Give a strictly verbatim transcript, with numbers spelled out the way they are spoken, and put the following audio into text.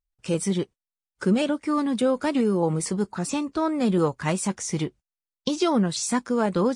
削る。クメロ橋の上下流を結ぶ河川トンネルを開削する。以上の施策は同